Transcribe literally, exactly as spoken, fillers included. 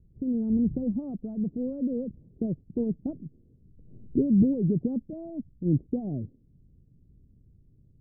And I'm going to say hop right before I do it. So, boys, up. Good boy, gets up there and stay.